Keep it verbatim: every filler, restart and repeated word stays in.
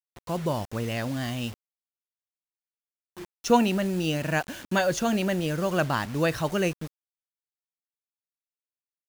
ก็บอกไว้แล้วไงช่วงนี้มันมีระมาช่วงนี้มันมีโรคระบาดด้วยเขาก็เลย